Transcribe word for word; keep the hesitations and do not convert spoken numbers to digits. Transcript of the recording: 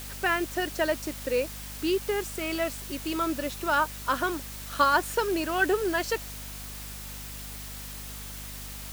पैन्थर् चलच्चित्रे Peter sellers इतीमं दृष्ट्वा अहं हासं निरोढुं न शक्